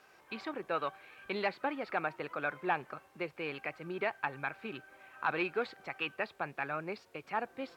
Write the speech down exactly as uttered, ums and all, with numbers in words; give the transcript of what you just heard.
Y sobre todo, en las varias gamas del color blanco, desde el cachemira al marfil. Abrigos, chaquetas, pantalones, echarpes